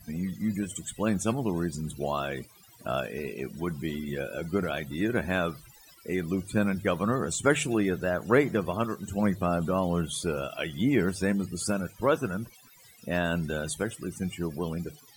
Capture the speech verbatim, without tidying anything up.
You, you just explained some of the reasons why uh, it, it would be a good idea to have a lieutenant governor, especially at that rate of one hundred twenty-five dollars uh, a year, same as the Senate president, and uh, especially since you're willing to